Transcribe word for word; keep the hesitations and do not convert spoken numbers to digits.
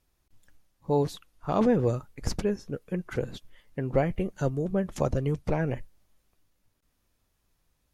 Hoste, however, expressed no interest in writing a movement for the new planet.